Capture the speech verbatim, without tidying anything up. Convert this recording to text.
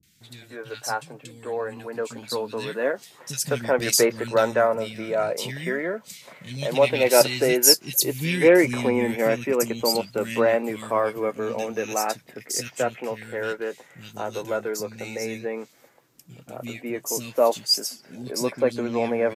You have the passenger door and window controls over there. So that's kind of your basic rundown of the uh, interior. And one thing I gotta say is it's, it's very clean in here. I feel like it's almost a brand new car. Whoever owned it last took exceptional care of it. Uh, the leather looks amazing. Uh, the vehicle itself, just it looks like there was only ever